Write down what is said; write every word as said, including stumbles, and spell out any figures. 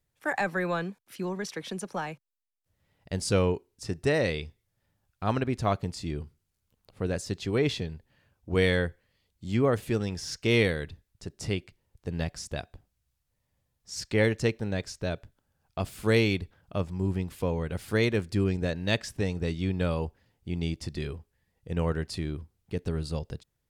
For everyone, fuel restrictions apply. And so today, I'm going to be talking to you for that situation where you are feeling scared to take the next step. Scared to take the next step, afraid of moving forward, afraid of doing that next thing that you know you need to do in order to get the result that